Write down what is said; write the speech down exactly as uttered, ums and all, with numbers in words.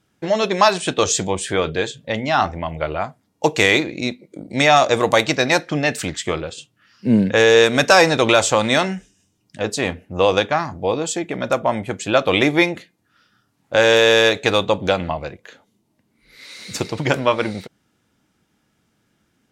Μόνο ότι μάζεψε τόσες υποψηφιότητες, εννιά αν θυμάμαι καλά. Οκ, okay, μια ευρωπαϊκή ταινία του Netflix κιόλας. Mm. Ε, μετά είναι το Glass Onion, έτσι, δώδεκα απόδοση, και μετά πάμε πιο ψηλά, το Living ε, και το Top Gun Maverick. Το Top Gun Maverick